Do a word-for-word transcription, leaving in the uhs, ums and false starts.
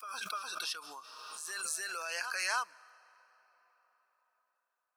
פרשת השבוע. זה לא היה קיים.